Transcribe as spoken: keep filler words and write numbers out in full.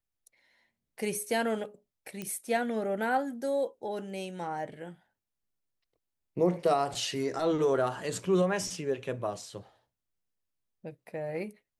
Cristiano, Cristiano Ronaldo o Neymar? Mortacci, allora, escludo Messi perché è basso. Ok.